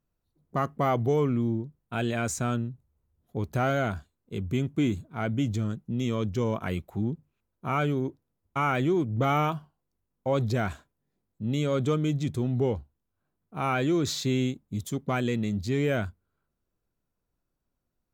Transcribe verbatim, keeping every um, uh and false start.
Pápá bọ́ọ̀lù Alassane Ouattara Ebimpe Abidjan ní ọjọ́ Àìkú. A yóò gbá ọjà ní ọjọ́ méjì tó ń bọ̀. A yóò ṣe ìtúpalẹ̀ Nàìjíríà